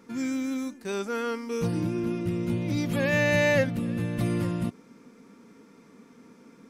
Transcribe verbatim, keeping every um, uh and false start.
blue, 'cause I'm believing.